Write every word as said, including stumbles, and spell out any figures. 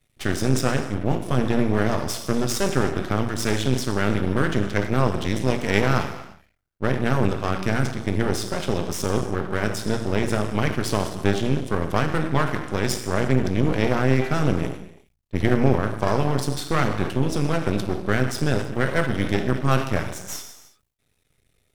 Features insight you won't find anywhere else from the center of the conversation surrounding emerging technologies like A I. Right now in the podcast, you can hear a special episode where Brad Smith lays out Microsoft's vision for a vibrant marketplace driving the new A I economy. To hear more, follow or subscribe to Tools and Weapons with Brad Smith wherever you get your podcasts.